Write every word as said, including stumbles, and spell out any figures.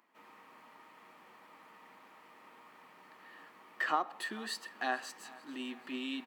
Captust est libido.